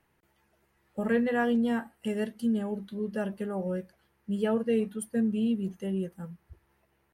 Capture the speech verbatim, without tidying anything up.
Horren eragina ederki neurtu dute arkeologoek, mila urte dituzten bi biltegietan.